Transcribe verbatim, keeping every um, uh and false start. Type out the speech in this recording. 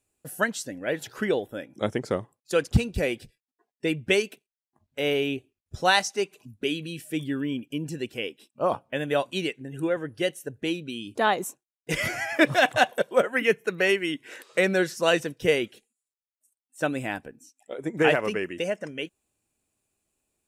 a French thing, right? It's a Creole thing. I think so. So it's king cake. They bake a plastic baby figurine into the cake. Oh. And then they all eat it. And then whoever gets the baby... dies. Whoever gets the baby in their slice of cake, something happens. I think they I have think a baby. They have to make...